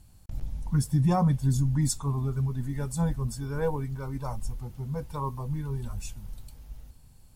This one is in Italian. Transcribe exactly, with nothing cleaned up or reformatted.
Questi diametri subiscono delle modificazioni considerevoli in gravidanza per permettere al bambino di nascere.